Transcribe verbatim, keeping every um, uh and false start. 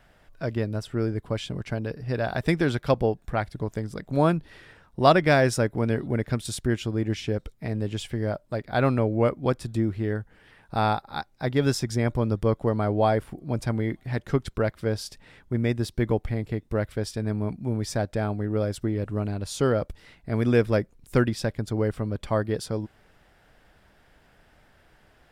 again, that's really the question we're trying to hit at. I think there's a couple practical things. Like one, a lot of guys, like when they're, when it comes to spiritual leadership and they just figure out, like, I don't know what, what to do here. Uh, I, I give this example in the book where my wife, one time we had cooked breakfast, we made this big old pancake breakfast. And then when, when we sat down, we realized we had run out of syrup, and we lived like thirty seconds away from a Target. So